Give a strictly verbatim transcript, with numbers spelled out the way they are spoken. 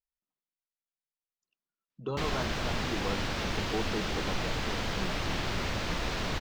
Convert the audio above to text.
Donovan currently works as a portrait photographer in London.